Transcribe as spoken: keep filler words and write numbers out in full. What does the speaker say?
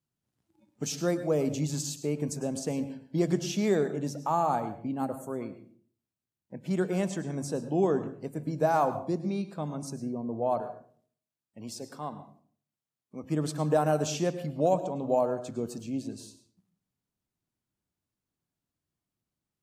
But straightway Jesus spake unto them, saying, Be of good cheer, it is I, be not afraid. And Peter answered him and said, Lord, if it be thou, bid me come unto thee on the water. And he said, Come. And when Peter was come down out of the ship, he walked on the water to go to Jesus.